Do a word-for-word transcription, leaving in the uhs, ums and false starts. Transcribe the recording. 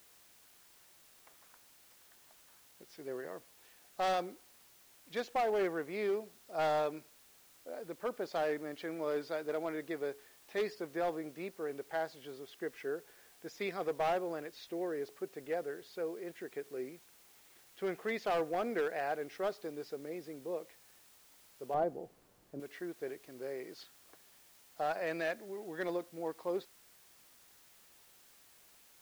Let's see, there we are. Um, just by way of review, um, uh, the purpose I mentioned was uh, that I wanted to give a taste of delving deeper into passages of Scripture to see how the Bible and its story is put together so intricately, to increase our wonder at and trust in this amazing book, the Bible, and the truth that it conveys. Uh, and that we're going to look more closely